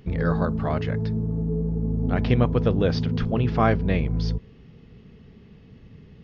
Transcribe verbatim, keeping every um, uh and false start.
Earhart project. I came up with a list of twenty-five names